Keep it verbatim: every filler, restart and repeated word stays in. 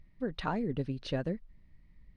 We're tired of each other.